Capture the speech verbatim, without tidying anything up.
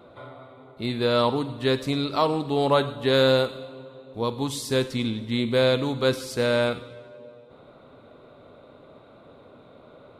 إذا رجت الأرض رجا وبست الجبال بسا.